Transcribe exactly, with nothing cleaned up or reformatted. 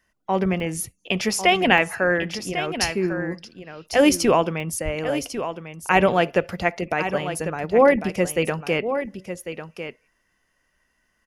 alderman is interesting, alderman and I've heard, you know, two, heard, you know, two, at least two aldermen say, at like, least two aldermen say, I don't like the protected bike lanes like in my ward because they don't get, ward because they don't get